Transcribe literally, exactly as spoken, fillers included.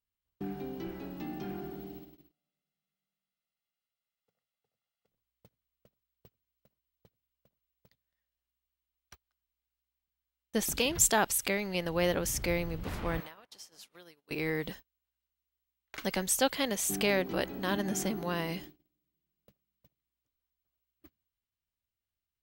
This game stopped scaring me in the way that it was scaring me before, and now it just is really weird. Like, I'm still kind of scared, but not in the same way.